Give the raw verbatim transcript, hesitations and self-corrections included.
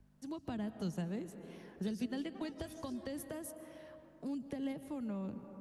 mismo aparato, ¿sabes? O sea, al final de cuentas contestas un teléfono.